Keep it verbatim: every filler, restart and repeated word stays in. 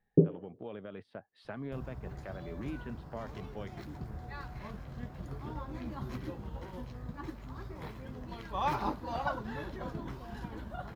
Ja luvun puolivälissä Samuel Beckett käveli Regents Parkin poikki.